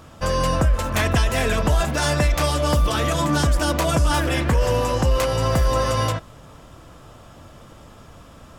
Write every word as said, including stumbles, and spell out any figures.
Это не любовь далеко, но вдвоем нам с тобой по приколу.